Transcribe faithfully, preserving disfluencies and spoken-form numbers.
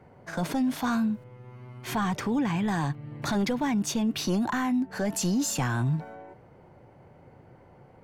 和芬芳，法图来了，捧着万千平安和吉祥。